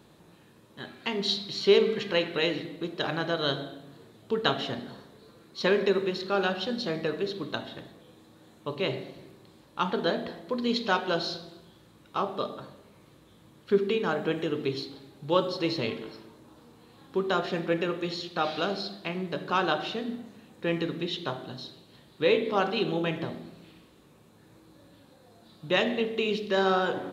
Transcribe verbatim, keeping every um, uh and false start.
uh, and same strike price with another uh, put option, seventy rupees call option, seventy rupees put option. Okay, after that put the stop loss of uh, fifteen or twenty rupees both the side. Put option twenty rupees stop loss and the call option twenty rupees stop loss. Wait for the momentum. Bank Nifty is the